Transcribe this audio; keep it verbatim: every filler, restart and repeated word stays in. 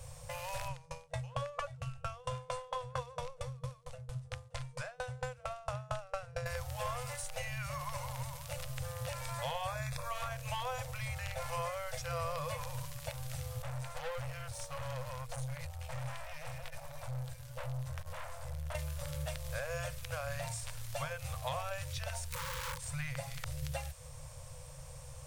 When I just can't sleep,